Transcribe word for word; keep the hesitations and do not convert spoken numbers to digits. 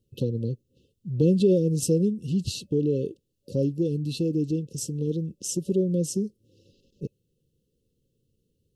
tanımak. Bence yani senin hiç böyle kaygı, endişe edeceğin kısımların sıfır olması